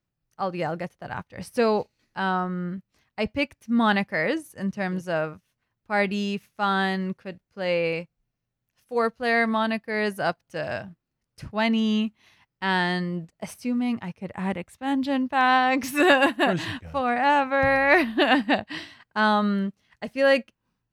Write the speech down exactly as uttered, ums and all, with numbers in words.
I'll yeah, I'll get to that after. So um, I picked monikers in terms of party, fun, could play four-player monikers up to twenty, and assuming I could add expansion packs forever. um, I feel like